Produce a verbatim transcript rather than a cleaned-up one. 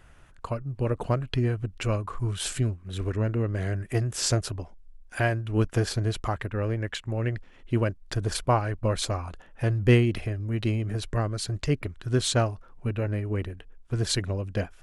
bought a quantity of a drug whose fumes would render a man insensible, and with this in his pocket early next morning he went to the spy Barsad, and bade him redeem his promise and take him to the cell where Darnay waited for the signal of death.